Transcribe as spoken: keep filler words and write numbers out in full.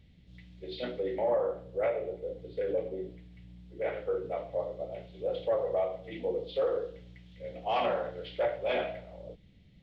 is simply more, rather than to, to say, look, we, we've had a heard enough talk about that. So let's talk about the people that serve and honor and respect them.